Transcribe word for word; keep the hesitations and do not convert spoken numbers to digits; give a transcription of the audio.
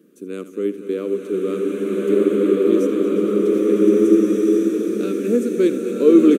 So now free to be able to um, get on with the business. Um, it hasn't been overly